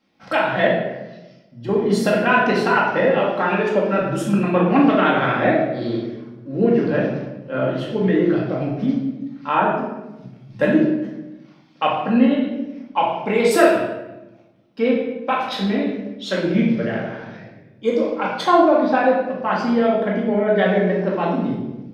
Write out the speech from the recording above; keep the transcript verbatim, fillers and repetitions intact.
का है जो इस सरकार के साथ है और कांग्रेस को अपना दुश्मन नंबर वन बना रहा है, वो जो है इसको मैं ये कहता हूँ कि आज दलित अपने ऑपरेशन के पक्ष में संगीत बजा रहा है। ये तो अच्छा होगा कि सारे पासी और खटीक वगैरह जाके अम्बेडकरवादी नहीं